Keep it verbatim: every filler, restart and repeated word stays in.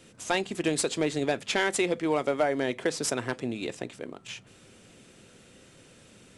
Thank you for doing such an amazing event for charity. Hope you all have a very Merry Christmas and a Happy New Year. Thank you very much.